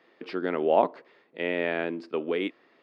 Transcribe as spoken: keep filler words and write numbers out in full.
that you're going to walk and the weight